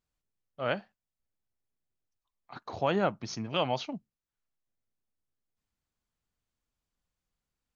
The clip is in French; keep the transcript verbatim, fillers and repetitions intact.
Ouais. Incroyable, mais c'est une vraie invention.